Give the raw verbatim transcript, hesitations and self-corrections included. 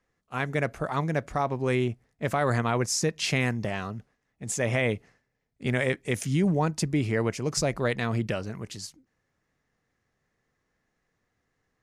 I'm gonna pr- I'm gonna probably, if I were him, I would sit Chan down and say, hey, you know, if, if you want to be here, which it looks like right now he doesn't, which is